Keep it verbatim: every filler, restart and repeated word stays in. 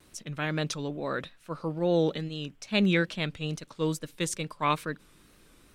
Environmental Award for her role in the ten-year campaign to close the Fisk and Crawford